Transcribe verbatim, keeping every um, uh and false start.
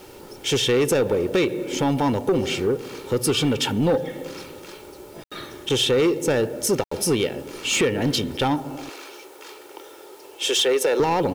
是谁在违背双方的共识和自身的承诺？是谁在自导自演、渲染紧张？是谁在拉拢